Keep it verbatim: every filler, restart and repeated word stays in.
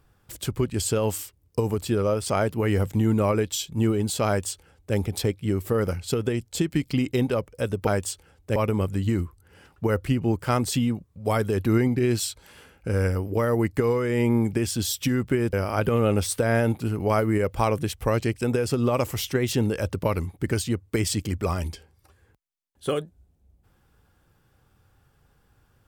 to put yourself over to the other side where you have new knowledge, new insights that can take you further. So they typically end up at the bottom of the U, where people can't see why they're doing this. Uh, where are we going? This is stupid. Uh, I don't understand why we are part of this project. And there's a lot of frustration at the bottom because you're basically blind. So